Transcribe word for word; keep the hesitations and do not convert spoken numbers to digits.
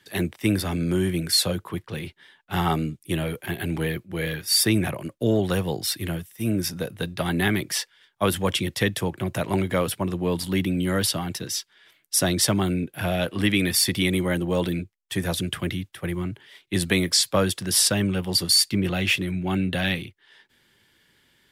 and things are moving so quickly. Um, you know, and, and we're we're seeing that on all levels. You know, things that the dynamics. I was watching a TED Talk not that long ago. It's one of the world's leading neuroscientists saying someone uh, living in a city anywhere in the world in two thousand twenty, twenty-one is being exposed to the same levels of stimulation in one day.